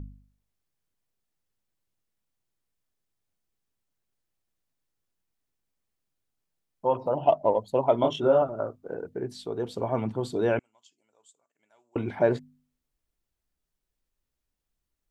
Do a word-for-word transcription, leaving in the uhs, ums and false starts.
هو بصراحة هو بصراحة الماتش ده في فرقة السعودية بصراحة المنتخب السعودية عمل ماتش جامد أوي بصراحة، من أول الحارس